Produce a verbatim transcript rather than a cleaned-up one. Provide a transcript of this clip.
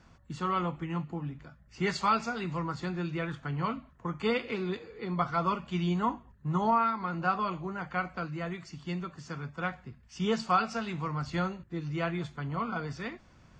y solo a la opinión pública. Si es falsa la información del Diario Español, ¿por qué el embajador Quirino no ha mandado alguna carta al diario exigiendo que se retracte? Si es falsa la información del Diario Español, A B C,